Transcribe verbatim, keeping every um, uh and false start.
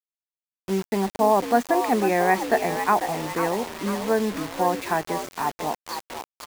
In Singapore, a person can be arrested and out on bail even before charges are brought.